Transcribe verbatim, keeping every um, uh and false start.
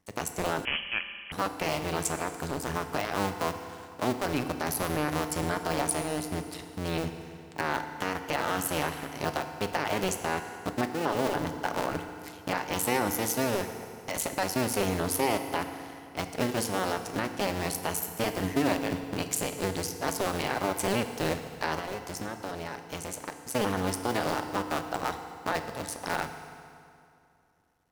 tästä tullaan hakee, millaisen ratkaisun se hakee, onko, onko niin kuin tämä Suomen ja Ruotsin NATO-jäsenyys nyt niin ää, tärkeä asia, jota pitää edistää, mutta mä kyllä luulen, että on. Ja, ja se on se syy, se, tai syy siihen on se, että, että Yhdysvallat näkee myös tässä tietyn hyödyn, miksi Yhdys, Suomi ja Ruotsi liittyy, ää, liittyisi NATOon, ja, ja siis sillähän olisi todella vakauttava vaikutus ää,